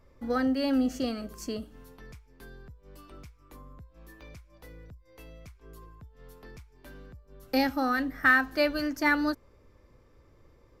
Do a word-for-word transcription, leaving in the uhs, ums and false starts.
লবণ দিয়ে মিশিয়ে নিচ্ছি। এখন হাফ টেবিল চামচ